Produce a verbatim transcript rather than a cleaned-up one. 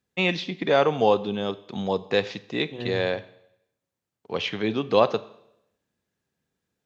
Tem eles que criaram o modo, né? O modo T F T, que é. Eu acho que veio do Dota.